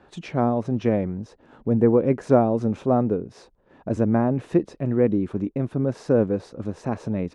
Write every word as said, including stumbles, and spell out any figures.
to Charles and James when they were exiles in Flanders, as a man fit and ready for the infamous service of assassinating